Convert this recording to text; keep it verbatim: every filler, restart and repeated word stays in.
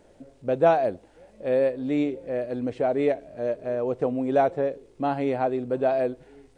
بدائل للمشاريع وتمويلاتها. ما هي هذه البدائل؟